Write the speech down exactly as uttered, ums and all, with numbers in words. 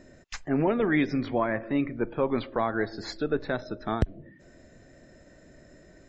And one of the reasons why I think the Pilgrim's Progress has stood the test of time